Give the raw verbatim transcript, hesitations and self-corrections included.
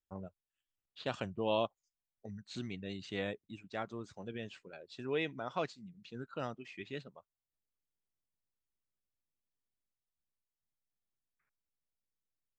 了。像很多我们知名的一些艺术家都是从那边出来的。其实我也蛮好奇，你们平时课上都学些什么？